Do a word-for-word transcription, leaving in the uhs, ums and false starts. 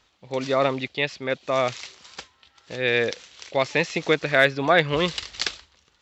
O rolo de arame de quinhentos metros tá é, quatrocentos e cinquenta reais do mais ruim.